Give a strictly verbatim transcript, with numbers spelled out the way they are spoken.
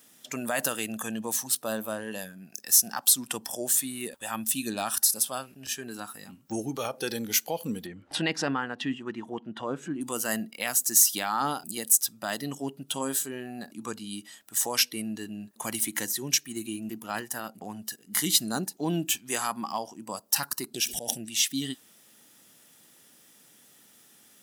Stunden weiterreden können über Fußball, weil ähm, er ist ein absoluter Profi. Wir haben viel gelacht. Das war eine schöne Sache, ja. Worüber habt ihr denn gesprochen mit ihm? Zunächst einmal natürlich über die Roten Teufel, über sein erstes Jahr jetzt bei den Roten Teufeln, über die bevorstehenden Qualifikationsspiele gegen Gibraltar und Griechenland. Und wir haben auch über Taktik gesprochen, wie schwierig